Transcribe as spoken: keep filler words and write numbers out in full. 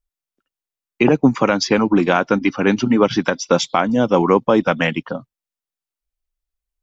Era conferenciant obligat en diferents universitats d'Espanya, d'Europa i d'Amèrica.